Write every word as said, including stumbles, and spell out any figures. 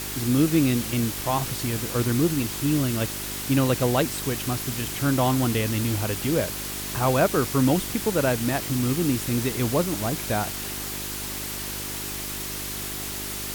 is moving in, in prophecy, or, or they're moving in healing. Like, you know, like a light switch must have just turned on one day and they knew how to do it. However, for most people that I've met who move in these things, it, it wasn't like that.